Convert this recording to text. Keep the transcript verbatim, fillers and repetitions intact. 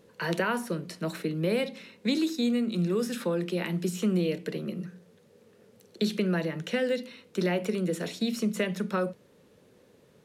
All das und noch viel mehr will ich Ihnen in loser Folge ein bisschen näher bringen. Ich bin Marianne Keller, die Leiterin des Archivs im Zentrum Paul